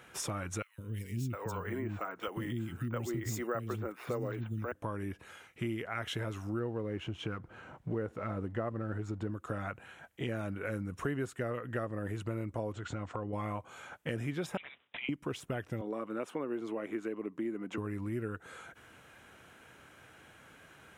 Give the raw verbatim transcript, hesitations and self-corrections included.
sides that or any, or any sides that we that we he represents so many parties. He actually has real relationship with uh, the governor, who's a Democrat, and and the previous go- governor. He's been in politics now for a while, and he just has deep respect and a love, and that's one of the reasons why he's able to be the majority leader.